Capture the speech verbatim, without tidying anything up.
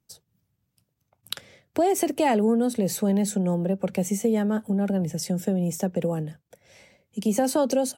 Puede ser que a algunos les suene su nombre porque así se llama una organización feminista peruana, y quizás otros